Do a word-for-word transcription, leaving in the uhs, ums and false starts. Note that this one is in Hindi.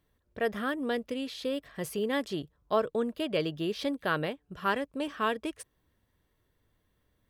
प्रधानमंत्री शेख हसीना जी और उनके डेलीगेशन का मैं भारत में हार्दिक